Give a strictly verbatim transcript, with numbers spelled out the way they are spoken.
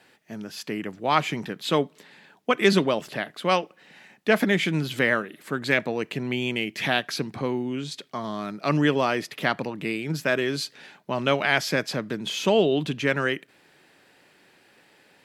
and the state of Washington. So what is a wealth tax? Well, definitions vary. For example, it can mean a tax imposed on unrealized capital gains. That is, while no assets have been sold to generate